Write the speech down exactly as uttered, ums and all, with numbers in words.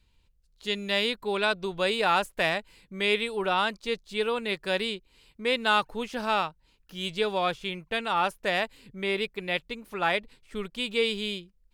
चेन्नई कोला दुबई आस्तै मेरी उड़ान च चिर होने करी में नाखुश हा की जे वाशिंगटन आस्तै मेरी कनैक्टिंग फ्लाइट छुड़की गेई ही।